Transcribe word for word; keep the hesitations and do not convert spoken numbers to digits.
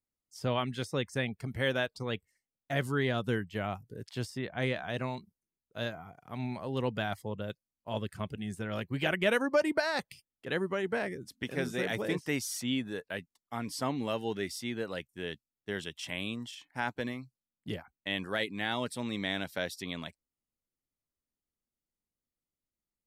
So I'm just like saying, compare that to like every other job. It's just, I, I don't, I, I'm a little baffled at all the companies that are like, we got to get everybody back, get everybody back. It's because they, I think they see that I, on some level, they see that like the, there's a change happening. Yeah. And right now it's only manifesting in like